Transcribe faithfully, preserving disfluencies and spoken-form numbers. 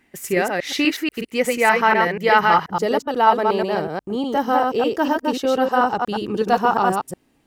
शीश्वी इत्यस्याः नद्याः जलप्लावनेन नीतः एकः किशोरः अपि मृतः आसीत्।